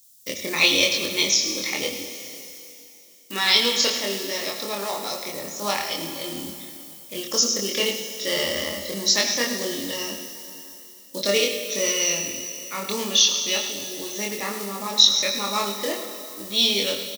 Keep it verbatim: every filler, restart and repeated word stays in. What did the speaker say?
الاجتماعيات والناس والحاجات دي، مع انه مسلسل يعتبر رعب او كده، بس هو ال ال القصص اللي كانت في المسلسل وال وطريقة عرضهم للشخصيات وازاي بيتعاملوا مع بعض الشخصيات مع بعض وكده، دي